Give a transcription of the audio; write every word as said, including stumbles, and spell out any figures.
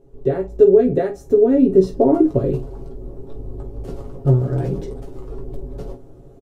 That's the way. That's the way. The spawn way. Alright.